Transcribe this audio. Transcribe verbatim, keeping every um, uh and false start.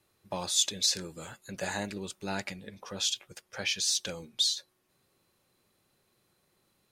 embossed in silver, and the handle was black and encrusted with precious stones.